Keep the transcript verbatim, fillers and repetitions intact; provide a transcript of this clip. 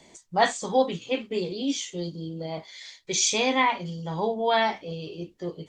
بس هو بيحب يعيش في ال في الشارع اللي هو آآ الت